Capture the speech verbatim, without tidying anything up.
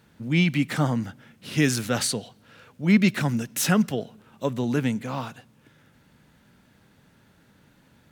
we become his vessel. We become the temple of the living God.